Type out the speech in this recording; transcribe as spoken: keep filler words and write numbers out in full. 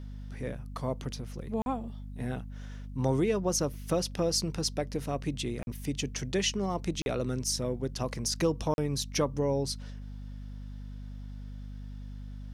here cooperatively. Wow. Yeah. Moria was a first-person perspective R P G and featured traditional R P G elements, so we're talking skill points, job roles,